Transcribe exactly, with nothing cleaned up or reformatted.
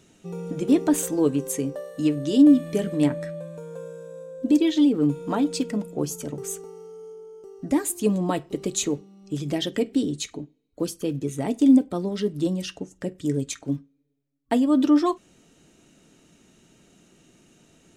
Две пословицы. Евгений Пермяк. Бережливым мальчиком Костя рос. Даст ему мать пятачок или даже копеечку, Костя обязательно положит денежку в копилочку. А его дружок